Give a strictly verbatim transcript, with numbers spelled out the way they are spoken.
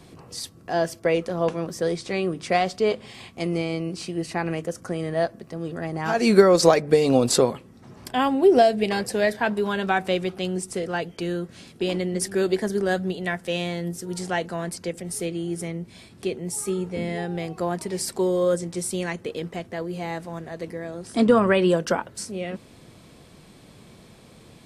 uh, sprayed the whole room with silly string. We trashed it, and then she was trying to make us clean it up, but then we ran out. How do you girls like being on tour? Um, we love being on tour. It's probably one of our favorite things to like do, being in this group, because we love meeting our fans. We just like going to different cities and getting to see them and going to the schools and just seeing like the impact that we have on other girls. And doing radio drops. Yeah.